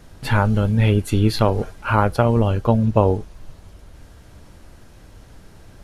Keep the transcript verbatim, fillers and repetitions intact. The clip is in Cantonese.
產卵期指數下週內公佈